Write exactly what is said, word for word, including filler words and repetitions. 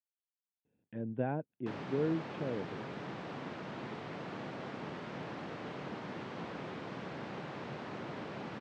And that is very terrible.